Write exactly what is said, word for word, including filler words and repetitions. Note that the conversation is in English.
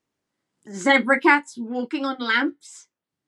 Zebra cats walking on lamps.